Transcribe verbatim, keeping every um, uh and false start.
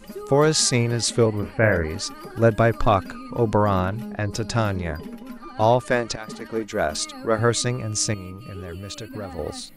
The forest scene is filled with fairies, led by Puck, Oberon, and Titania, all fantastically dressed, rehearsing and singing in their mystic revels.